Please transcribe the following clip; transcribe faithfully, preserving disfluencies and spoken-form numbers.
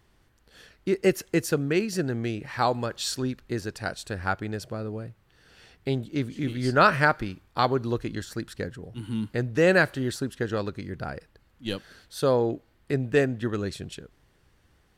It's it's amazing to me how much sleep is attached to happiness, by the way. And if, if you're not happy, I would look at your sleep schedule. Mm-hmm. And then after your sleep schedule, I look at your diet. Yep. So, and then your relationship.